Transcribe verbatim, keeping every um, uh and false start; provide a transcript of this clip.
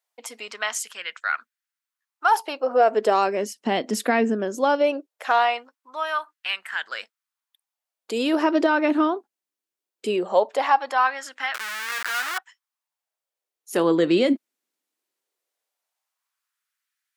to be domesticated from. Most people who have a dog as a pet describe them as loving, kind, loyal, and cuddly. Do you have a dog at home? Do you hope to have a dog as a pet when you're grown up? So, Olivia,